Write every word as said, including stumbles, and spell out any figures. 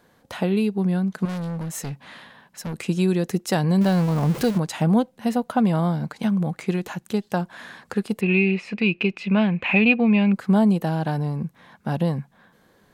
달리 보면 그만인 것을. 그래서 귀 기울여 듣지 않는다는 건 언뜻 뭐 잘못 해석하면 그냥 뭐 귀를 닫겠다 그렇게 들릴 수도 있겠지만 달리 보면 그만이다라는 말은